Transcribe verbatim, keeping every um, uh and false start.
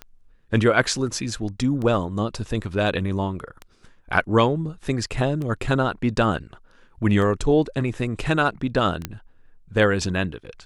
And your excellencies will do well not to think of that any longer. At Rome, things can or cannot be done. When you are told anything cannot be done, there is an end of it.